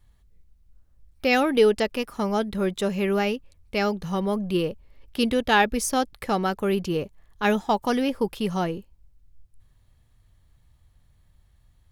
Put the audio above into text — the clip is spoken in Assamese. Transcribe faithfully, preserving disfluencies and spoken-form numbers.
তেওঁৰ দেউতাকে খঙত ধৈৰ্য্য হেৰুৱাই তেওঁক ধমক দিয়ে কিন্তু তাৰ পিছত ক্ষমা কৰি দিয়ে আৰু সকলোৱে সুখী হয়।